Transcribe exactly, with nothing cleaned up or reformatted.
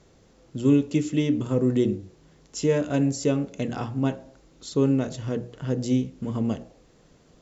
Zulkifli Baharudin, Chia Ann Siang and Ahmad Sonhadji Mohamad.